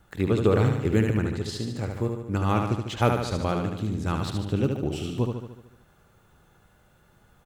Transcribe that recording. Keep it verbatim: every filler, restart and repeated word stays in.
قریبس دوران event manager سٕنٛدِ طرفہٕ نار تہٕ چھگ سمبھالنہٕ کہِ انتظامس متعلق اوسُس بہٕ